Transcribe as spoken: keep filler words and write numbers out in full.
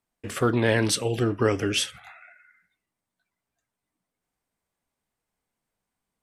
Ferdinand's older brothers.